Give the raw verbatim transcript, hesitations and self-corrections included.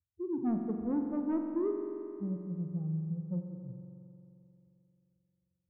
Didn't I suppose they would be? Answered his answer, hopelessly.